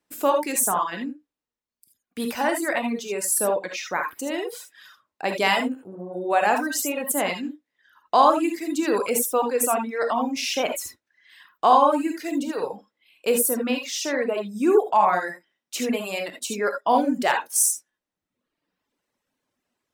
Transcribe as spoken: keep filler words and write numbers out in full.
focus on, because your energy is so attractive, again, whatever state it's in, all you can do is focus on your own shit. All you can do is to make sure that you are tuning in to your own depths.